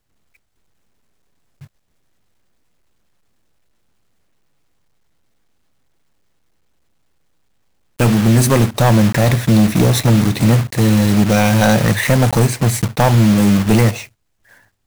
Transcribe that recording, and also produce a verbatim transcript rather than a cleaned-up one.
طب وبالنسبة للطعم، انت عارف ان في اصلا بروتينات آه، بيبقى الخامة كويسة بس الطعم بلاش.